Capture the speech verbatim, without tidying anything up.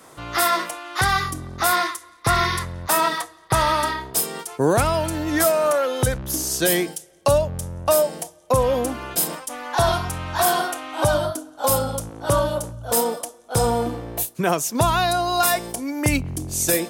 Round your lips say oh, oh, oh. Oh, oh, oh, oh, oh, oh, oh. Now smile like me, say